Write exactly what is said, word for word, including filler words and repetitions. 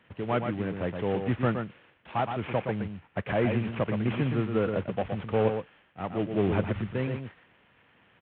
It won't be winner takes all. Different types of shopping occasions, shopping missions, as the, as the Bosons call it, uh, will, will have different things.